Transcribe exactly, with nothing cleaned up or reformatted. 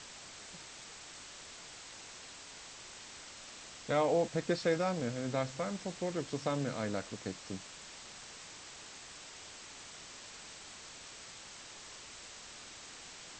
Ya o peki şeyden mi? Hani dersler mi çok zor yoksa sen mi aylaklık ettin?